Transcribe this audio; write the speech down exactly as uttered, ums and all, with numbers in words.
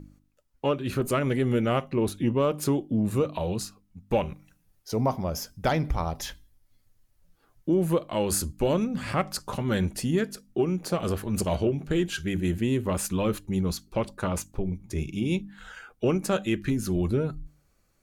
Und ich würde sagen, dann gehen wir nahtlos über zu Uwe aus Bonn. So machen wir es. Dein Part. Uwe aus Bonn hat kommentiert unter, also auf unserer Homepage w w w punkt wasläuft Bindestrich podcast punkt de unter Episode